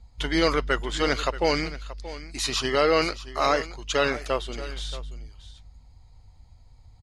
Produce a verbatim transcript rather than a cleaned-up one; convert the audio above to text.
tuvieron repercusión en Japón y se llegaron a escuchar en Estados Unidos.